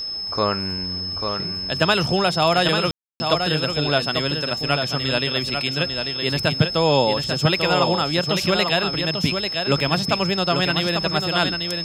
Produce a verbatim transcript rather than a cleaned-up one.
Con, con… Sí. El tema de los junglas ahora, yo creo que ahora yo creo que junglas a nivel internacional que son Nidalee, Graves y Kindred, y en este aspecto se suele quedar alguno abierto, suele quedar el primer pick. Lo que más estamos viendo también a nivel internacional